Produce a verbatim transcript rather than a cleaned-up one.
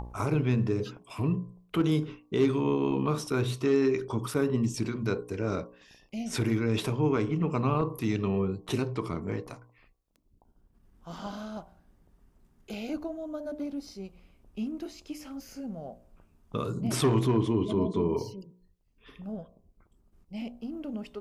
ある面で本当に英語をマスターして国際人にするんだったら、え、それぐらいした方がいいのかなっていうのをちらっと考えた。ああ、英語も学べるし、インド式算数もあ、ね、そうそうそうそう学べるそう。し、もうね、インドの人